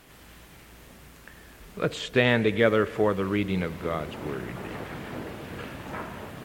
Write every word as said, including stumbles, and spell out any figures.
Let's stand together for the reading of God's Word.